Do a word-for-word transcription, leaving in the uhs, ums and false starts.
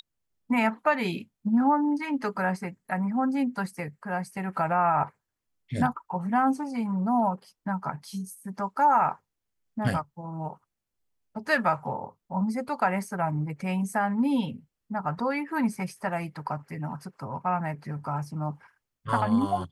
ね、やっぱり日本人と暮らして、あ、日本人として暮らしてるから、はい。なんかこう、フランス人のき、なんか気質とか、なんかはい。こう、例えばこう、お店とかレストランで店員さんに、なんかどういうふうに接したらいいとかっていうのがちょっとわからないというか、その、なんか日本あ